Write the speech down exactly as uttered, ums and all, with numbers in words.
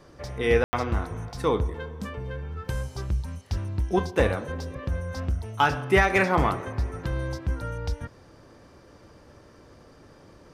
ഏതാണെന്നാണ് ചോദ്യം. ഉത്തരം അത്യാഗ്രഹമാണ്.